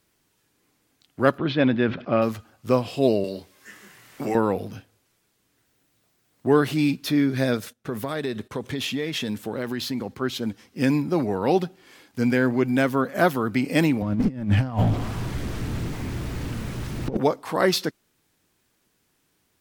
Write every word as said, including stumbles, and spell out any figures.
representative of the whole world. Were he to have provided propitiation for every single person in the world, then there would never, ever be anyone in hell. But what Christ